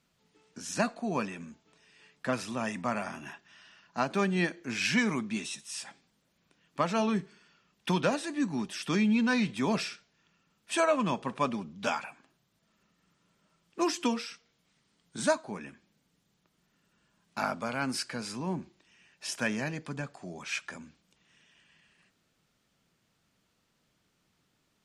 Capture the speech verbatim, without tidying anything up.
заколем козла и барана, а то они с жиру бесятся. Пожалуй, туда забегут, что и не найдешь. Все равно пропадут даром. Ну что ж, заколем. А баран с козлом стояли под окошком.